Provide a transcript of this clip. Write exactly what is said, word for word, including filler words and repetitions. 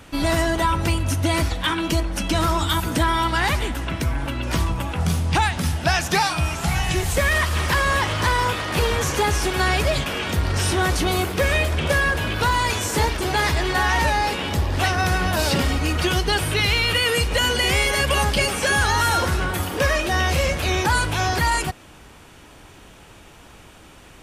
Watch me bring the fire, set the night alight. Shining through the city with the little broken soul. Light it up like